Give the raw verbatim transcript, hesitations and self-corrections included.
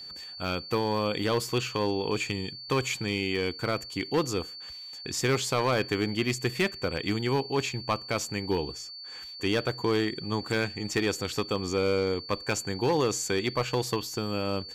то я услышал очень точный, краткий отзыв. Сереж Сова – это евангелист эффектора, и у него очень подкастный голос. И я такой, ну-ка, интересно, что там за подкастный голос, и пошел, собственно,